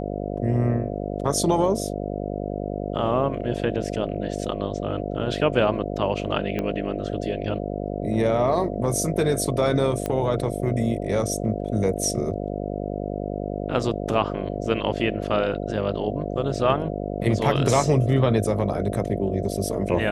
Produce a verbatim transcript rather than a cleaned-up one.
Hm. Hast du noch was? Ah, mir fällt jetzt gerade nichts anderes ein. Ich glaube, wir haben da auch schon einige, über die man diskutieren kann. Ja, was sind denn jetzt so deine Vorreiter für die ersten Plätze? Also Drachen sind auf jeden Fall sehr weit oben, würde ich sagen. Eben, also packen Drachen und Glühwein jetzt einfach in eine Kategorie. Das ist einfach... Ja.